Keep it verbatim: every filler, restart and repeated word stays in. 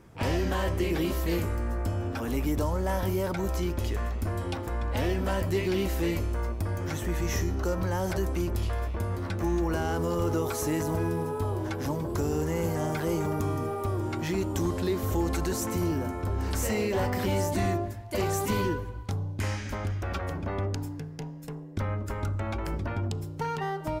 Elle m'a dégriffé, relégué dans l'arrière-boutique. Elle m'a dégriffé, je suis fichu comme l'as de pique. Pour la mode hors saison, j'en connais un rayon. J'ai toutes les fautes de style, c'est la crise du textile.